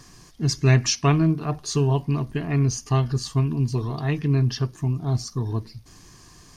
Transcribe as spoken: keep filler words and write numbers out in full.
Es bleibt spannend abzuwarten, ob wir eines Tages von unserer eigenen Schöpfung ausgerottet